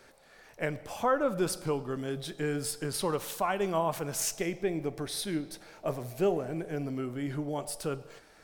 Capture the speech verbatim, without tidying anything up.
And part of this pilgrimage is, is sort of fighting off and escaping the pursuit of a villain in the movie who wants to